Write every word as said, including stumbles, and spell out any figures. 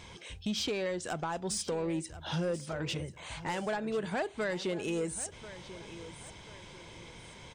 He shares a Bible Stories Hood version. And what I mean with Hood version is